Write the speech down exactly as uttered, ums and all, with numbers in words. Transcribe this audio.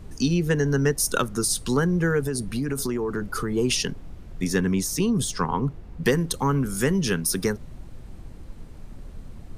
Even in the midst of the splendor of his beautifully ordered creation, these enemies seem strong, bent on vengeance against